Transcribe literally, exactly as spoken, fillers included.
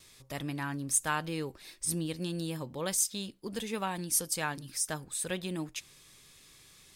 V terminálním stádiu, zmírnění jeho bolestí, udržování sociálních vztahů s rodinou